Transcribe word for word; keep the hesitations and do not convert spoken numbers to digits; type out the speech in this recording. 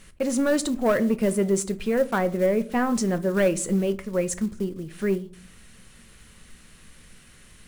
It is most important because it is to purify the very fountain of the race and make the race completely free.